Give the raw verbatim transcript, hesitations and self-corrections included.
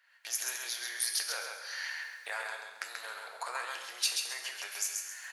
Bizde yüz iki de yani bilmiyorum o kadar ilgimi çekmiyor ki bile biz